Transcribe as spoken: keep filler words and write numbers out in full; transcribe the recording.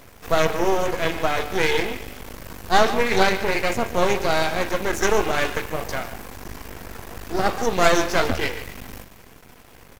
by road and by plane, आज मेरी life में एक ऐसा पॉइंट आया है जब मैं जीरो माइल तक पहुंचा, लाखों माइल चल के